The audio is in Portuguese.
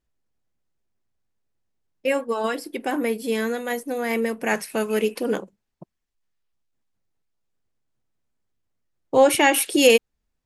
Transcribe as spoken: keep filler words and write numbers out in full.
Eu gosto de parmegiana, mas não é meu prato favorito, não. Poxa, acho que